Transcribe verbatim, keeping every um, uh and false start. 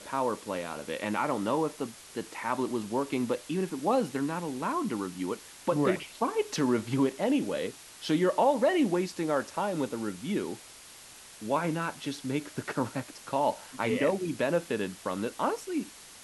power play out of it. And I don't know if the, the tablet was working, but even if it was, they're not allowed to review it. But right. they tried to review it anyway. So you're already wasting our time with a review. Why not just make the correct call? I yeah. know we benefited from it. Honestly,